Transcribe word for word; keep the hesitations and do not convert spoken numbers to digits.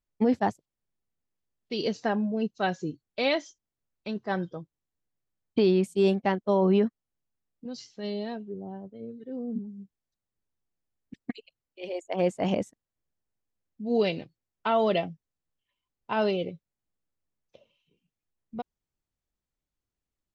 Muy fácil. Sí, está muy fácil. Es Encanto. Sí, sí, Encanto, obvio. No se habla de Bruno. Es esa, es esa, es esa. Bueno, ahora, a ver,